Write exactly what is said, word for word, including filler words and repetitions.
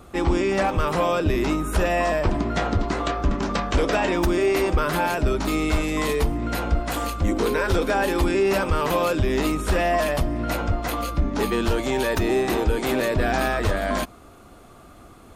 The way I'm a holy inside. Look at the way my halloween. You gonna look at the way I'm a holy inside. If you're looking like this, looking like that, yeah.